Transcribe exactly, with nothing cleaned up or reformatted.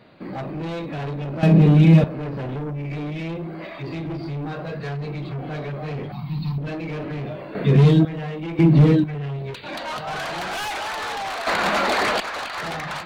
अपने कार्यकर्ता के लिए, अपने सहयोगी के लिए किसी भी सीमा तक जाने की चिंता करते हैं, चिंता नहीं करते कि रेल में जाएंगे कि जेल में जाएंगे।